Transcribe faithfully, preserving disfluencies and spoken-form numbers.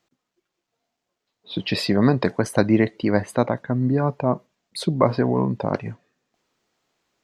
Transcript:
Successivamente questa direttiva è stata cambiata su base volontaria.